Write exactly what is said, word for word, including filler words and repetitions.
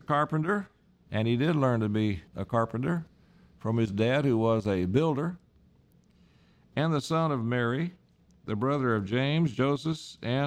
carpenter, and he did learn to be a carpenter from his dad, who was a builder, and the son of Mary, the brother of James, Joseph, and